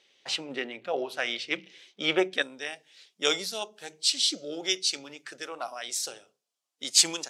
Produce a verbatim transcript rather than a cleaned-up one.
사십 문제니까 오, 사, 이십, 이백 개인데 여기서 백칠십오 개의 지문이 그대로 나와 있어요. 이 지문 자체